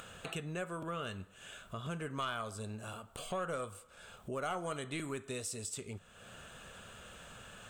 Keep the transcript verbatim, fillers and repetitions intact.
I could never run one hundred miles, and uh, part of what I want to do with this is to